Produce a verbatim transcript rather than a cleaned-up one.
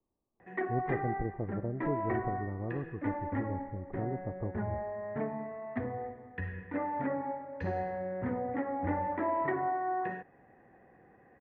Muchas empresas grandes ya han trasladado sus oficinas centrales a Tokio.